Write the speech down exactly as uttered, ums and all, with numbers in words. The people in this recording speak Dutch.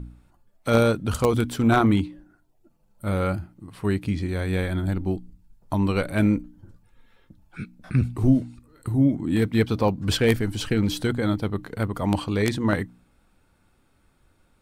Uh, de grote tsunami uh, voor je kiezen. Ja, jij en een heleboel anderen. En hoe, hoe je, hebt, je hebt het al beschreven in verschillende stukken en dat heb ik, heb ik allemaal gelezen. Maar ik